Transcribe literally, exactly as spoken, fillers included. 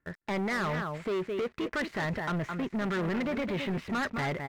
And now, save fifty percent on the Sleep Number limited edition smart bed